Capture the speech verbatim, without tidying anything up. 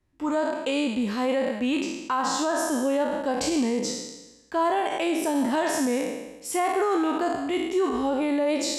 पुरब एहि बिहाड़िक बीच आश्वस्त होयब कठिन अछि, कारण एहि संघर्षमे सैकड़ों लोकक मृत्यु भऽ गेल अछि।